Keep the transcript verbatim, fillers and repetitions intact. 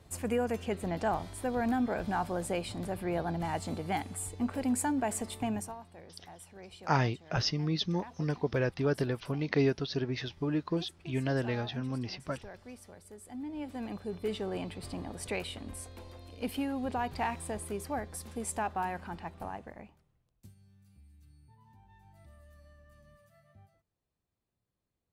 For the older kids and adults, there were a number of novelizations of real and imagined events, including some by such famous authors as Horatio Alger. Hay, asimismo, una cooperativa telefónica y otros servicios públicos y una delegación municipal. And many of them include visually interesting illustrations. If you would like to access these works, please stop by or contact the library.